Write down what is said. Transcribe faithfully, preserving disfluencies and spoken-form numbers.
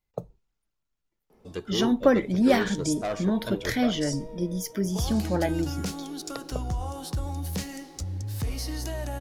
Jean-Paul Liardet montre très jeune des dispositions pour la musique.